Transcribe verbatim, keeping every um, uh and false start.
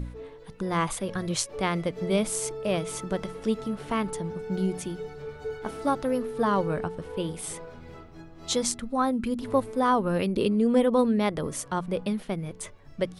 At last I understand that this is but a fleeting phantom of beauty, a fluttering flower of a face. Just one beautiful flower in the innumerable meadows of the infinite, but